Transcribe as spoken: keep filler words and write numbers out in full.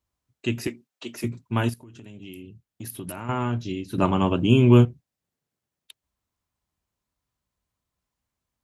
O que que você, que que você mais curte além de estudar, de estudar uma nova língua?